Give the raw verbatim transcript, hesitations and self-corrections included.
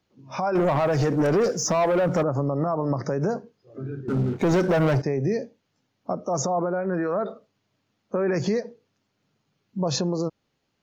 hal ve hareketleri sahabeler tarafından ne yapılmaktaydı? Gözetlenmekteydi. Hatta sahabeler ne diyorlar? Öyle ki başımızın